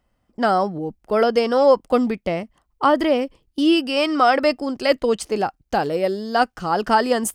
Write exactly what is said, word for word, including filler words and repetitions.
ನಾ ಒಪ್ಕೊಳೋದೇನೋ ಒಪ್ಕೊಂಡ್ಬಿಟ್ಟೆ, ಆದ್ರೆ ಈಗೇನ್ ಮಾಡ್ಬೇಕೂಂತ್ಲೇ ತೋಚ್ತಿಲ್ಲ, ತಲೆಯೆಲ್ಲ ಖಾಲ್ ಖಾಲಿ ಅನ್ಸ್ತಿದೆ.